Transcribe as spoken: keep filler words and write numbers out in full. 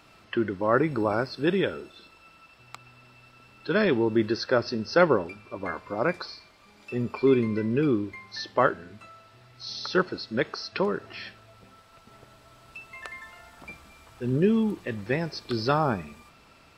to Duvarty Glass Videos. Today we'll be discussing several of our products, including the new Spartan Surface Mix Torch. The new advanced design